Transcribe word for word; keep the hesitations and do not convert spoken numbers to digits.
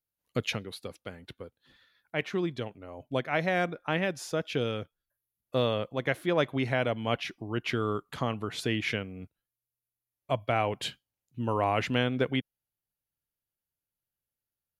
a chunk of stuff banked, but I truly don't know. Like I had, I had such a, uh, like I feel like we had a much richer conversation about Mirage Men that we